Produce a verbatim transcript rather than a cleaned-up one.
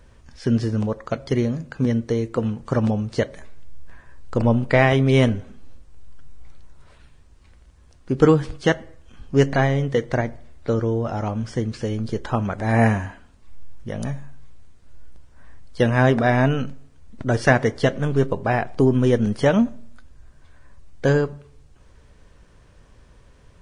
sinh sinh một cắt riêng miền tây cầm cầm mồm chật cầm mồm cay miền bị pro chật việt tay để trạch toro arom xem xem chỉ thò mà đa chẳng á chẳng hai bán đòi xa để chật năng việc của bạn tuôn miền trắng tơ